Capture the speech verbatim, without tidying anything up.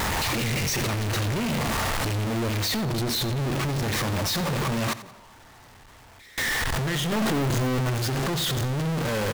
Et c'est pas étonné, il y a une évaluation, vous êtes soumis de plus d'informations que la première fois. Imaginons que vous ne vous êtes pas souvenu euh,